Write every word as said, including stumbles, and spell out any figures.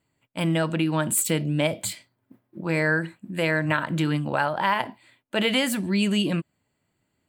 and nobody wants to admit where they're not doing well at. But it is really important